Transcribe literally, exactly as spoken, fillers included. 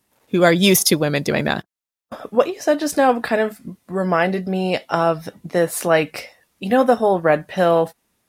who are used to women doing that. What you said just now kind of reminded me of this, like, you know, the whole red pill